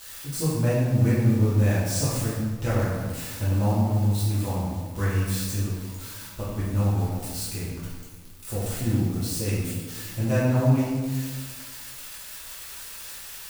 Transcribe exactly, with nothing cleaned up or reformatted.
It's of men and women who were there, suffering terribly, and among mostly gone, brave still, but with no hope of escape. For few were saved, and then only